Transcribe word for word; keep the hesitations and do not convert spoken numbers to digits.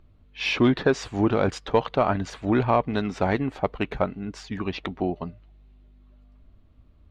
Schulthess wurde als Tochter eines wohlhabenden Seidenfabrikanten in Zürich geboren.